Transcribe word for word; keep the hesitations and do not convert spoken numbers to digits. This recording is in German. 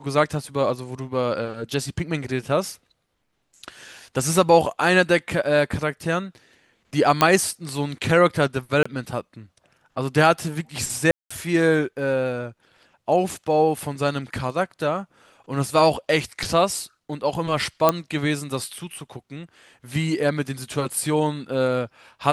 gesagt hast, über, also wo du über äh, Jesse Pinkman geredet hast. Das ist aber auch einer der Cha- äh, Charakteren, die am meisten so ein Character Development hatten. Also der hatte wirklich sehr viel äh, Aufbau von seinem Charakter und es war auch echt krass und auch immer spannend gewesen, das zuzugucken, wie er mit den Situationen äh,